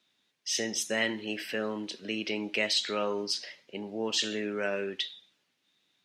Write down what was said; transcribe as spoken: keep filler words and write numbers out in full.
Since then he filmed leading guest roles in Waterloo Road.